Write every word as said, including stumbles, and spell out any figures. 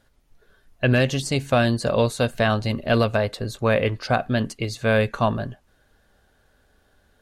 Emergency phones are also found in elevators where entrapment is very common.